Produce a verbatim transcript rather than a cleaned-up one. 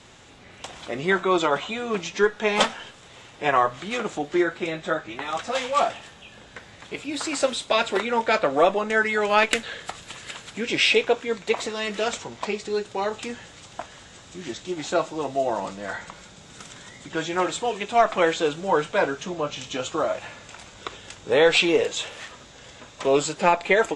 And here goes our huge drip pan and our beautiful beer can turkey. Now, I'll tell you what. If you see some spots where you don't got the rub on there to your liking, you just shake up your Dixieland dust from Tasty Licks Barbecue. You just give yourself a little more on there. Because, you know, the smoke guitar player says more is better, too much is just right. There she is. Close the top carefully.